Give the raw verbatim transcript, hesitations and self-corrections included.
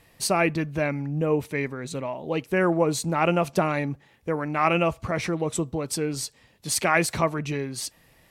Sai did them no favors at all. Like, there was not enough dime. There were not enough pressure looks with blitzes, disguised coverages.